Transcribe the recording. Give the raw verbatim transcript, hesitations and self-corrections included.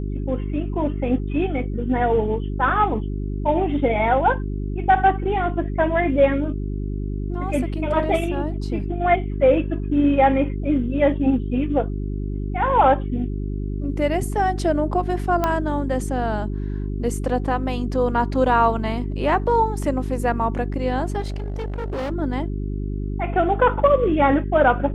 tipo cinco centímetros, né, os talos, congela e dá para a criança ficar mordendo. Nossa, porque que ela tem tipo, um efeito que anestesia a gengiva, que é ótimo. Interessante, eu nunca ouvi falar não dessa, desse tratamento natural, né? E é bom, se não fizer mal para a criança, acho que não tem problema, né? É que eu nunca comi alho poró, pra